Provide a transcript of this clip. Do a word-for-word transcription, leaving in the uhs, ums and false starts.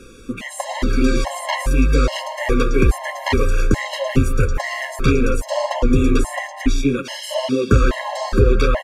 Minus, minus, minus,